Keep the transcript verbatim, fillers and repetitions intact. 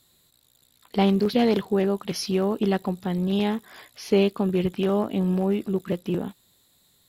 La industria del juego creció y la compañía se convirtió en muy lucrativa.